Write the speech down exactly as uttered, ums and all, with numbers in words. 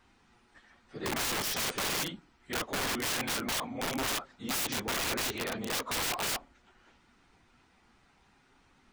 فالإمام الشافعي يقول بأن المأموم يجب عليه أن يقرأ